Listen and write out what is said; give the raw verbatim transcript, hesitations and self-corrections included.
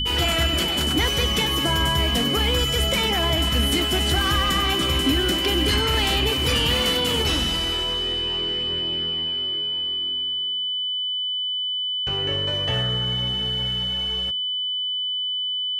Nothing gets by the way to stay alive, 'cause if you try, you can do anything.